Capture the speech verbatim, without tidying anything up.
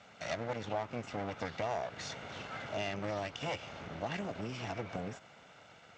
everybody's walking through with their dogs. And we're like, hey, why don't we have a booth